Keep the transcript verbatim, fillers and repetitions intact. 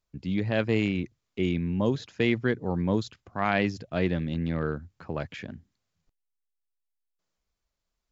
Do you have a a most favorite or most prized item in your collection?